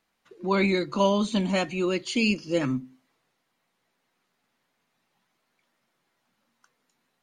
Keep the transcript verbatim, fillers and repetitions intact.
were your goals and have you achieved them?